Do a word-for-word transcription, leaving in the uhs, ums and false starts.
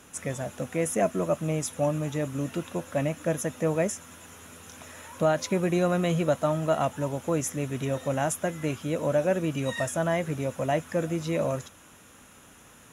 इसके साथ। तो कैसे आप लोग अपने इस फ़ोन में जो है ब्लूटूथ को कनेक्ट कर सकते हो गाइस, तो आज के वीडियो में मैं ही बताऊंगा आप लोगों को, इसलिए वीडियो को लास्ट तक देखिए। और अगर वीडियो पसंद आए वीडियो को लाइक कर दीजिए और